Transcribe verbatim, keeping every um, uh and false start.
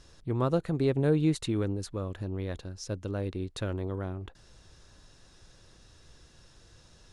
"Your mother can be of no use to you in this world, Henrietta," said the lady, turning around.